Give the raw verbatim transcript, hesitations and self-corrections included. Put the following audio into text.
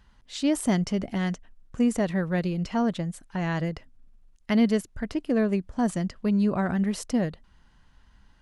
She assented, and, pleased at her ready intelligence, I added, "And it is particularly pleasant when you are understood."